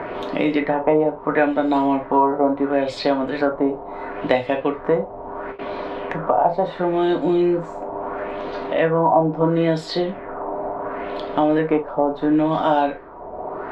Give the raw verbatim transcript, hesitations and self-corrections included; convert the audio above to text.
এই যে ঢাকা এয়ারপোর্টে আমরা নামার পর রন্টি ভাই আসছে আমাদের সাথে দেখা করতে। তো আসার সময় উইন্স এবং অন্ধ নিয়ে আসছে আমাদেরকে খাওয়ার জন্য। আর